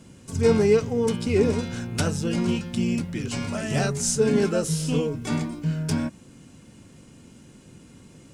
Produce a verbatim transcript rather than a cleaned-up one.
Свиные урки на зоне кипиш, боятся недосуг.